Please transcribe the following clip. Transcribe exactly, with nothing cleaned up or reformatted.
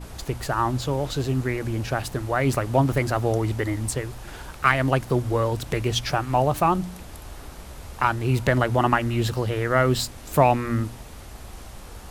sound sources in really interesting ways. Like, one of the things I've always been into, I am like the world's biggest Trent Moller fan, and he's been like one of my musical heroes from